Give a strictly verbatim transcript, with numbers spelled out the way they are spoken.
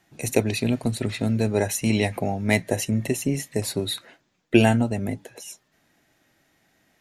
Estableció la construcción de Brasilia como meta-síntesis de sus "Plano de metas".